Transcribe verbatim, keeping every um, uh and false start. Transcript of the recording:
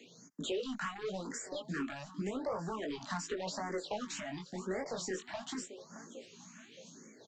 J D Power Inc Sleep Number, number one in customer satisfaction with mattresses purchasing.